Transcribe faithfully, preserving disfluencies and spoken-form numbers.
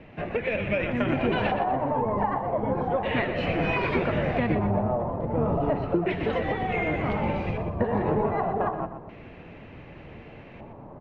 Look at her face. We've got Dad and